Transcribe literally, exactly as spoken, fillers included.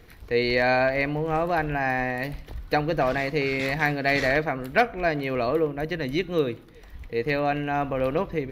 Thì uh, em muốn nói với anh là trong cái tội này thì hai người đây để phạm rất là nhiều lỗi luôn, đó chính là giết người. Thì theo anh uh, Brodok thì